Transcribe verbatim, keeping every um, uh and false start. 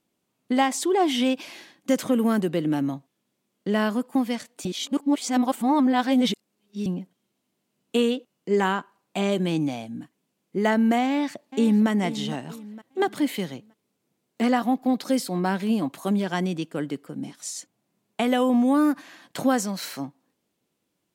l'a soulagée d'être loin de belle-maman, l'a reconvertie et la M and M, la mère et manager, ma préférée. Elle a rencontré son mari en première année d'école de commerce. Elle a au moins trois enfants.